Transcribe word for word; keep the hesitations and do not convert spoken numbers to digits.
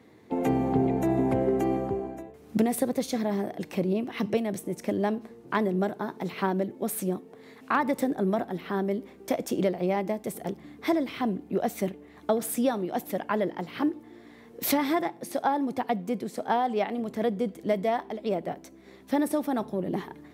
بمناسبة الشهر الكريم حبينا بس نتكلم عن المرأة الحامل والصيام. عادة المرأة الحامل تأتي إلى العيادة تسأل هل الحمل يؤثر أو الصيام يؤثر على الحمل؟ فهذا سؤال متعدد وسؤال يعني متردد لدى العيادات، فأنا سوف نقول لها